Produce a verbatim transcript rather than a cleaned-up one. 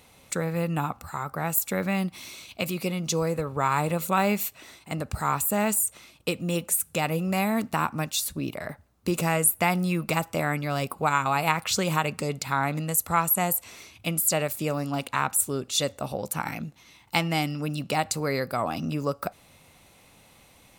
driven, not progress driven. If you can enjoy the ride of life and the process, it makes getting there that much sweeter, because then you get there and you're like, wow, I actually had a good time in this process, instead of feeling like absolute shit the whole time. And then when you get to where you're going, you look